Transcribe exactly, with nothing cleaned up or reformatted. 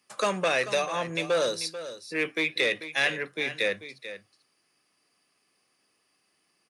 come by the omnibus, repeated and repeated.